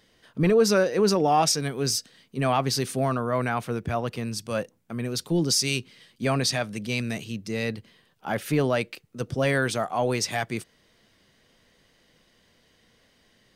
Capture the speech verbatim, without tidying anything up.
I mean, it was a it was a loss, and it was, you know, obviously four in a row now for the Pelicans. But, I mean, it was cool to see Jonas have the game that he did. I feel like the players are always happy